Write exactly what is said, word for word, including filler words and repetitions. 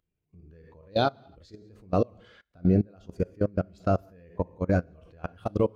de Corea, el presidente fundador también de la Asociación de Amistad eh, con Corea del Norte. Alejandro,